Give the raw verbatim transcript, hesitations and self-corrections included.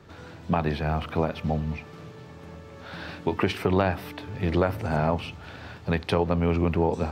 Maddie's house, Colette's mum's. But Christopher left. He'd left the house and he'd told them he was going to walk the